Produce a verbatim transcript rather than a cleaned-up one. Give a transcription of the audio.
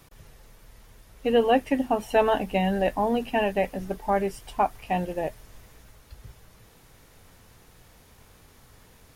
It elected Halsema again, the only candidate, as the party's top candidate.